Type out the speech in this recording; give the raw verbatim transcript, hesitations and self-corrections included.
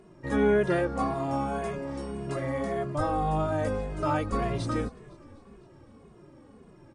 Good am I, where am I, thy grace to